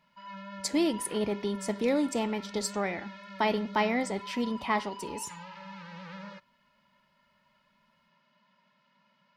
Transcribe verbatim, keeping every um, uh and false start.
Twiggs aided the severely damaged destroyer, fighting fires and treating casualties.